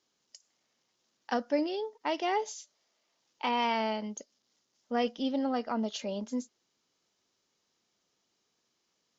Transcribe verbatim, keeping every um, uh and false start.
upbringing, I guess. And like even like on the trains and